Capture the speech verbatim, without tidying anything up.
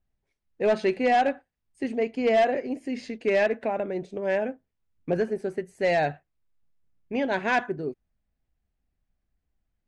Eu achei que era, cismei que era, insisti que era e claramente não era. Mas assim, se você disser, mina, rápido,